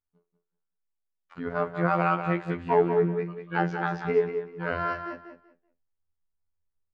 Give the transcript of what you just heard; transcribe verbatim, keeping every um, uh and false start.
You have you have an outtake of you as as him. Yeah.